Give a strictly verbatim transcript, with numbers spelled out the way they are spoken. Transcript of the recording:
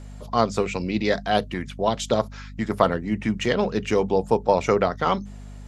on social media at Dudes Watch Stuff. You can find our YouTube channel at joe blow football show dot com.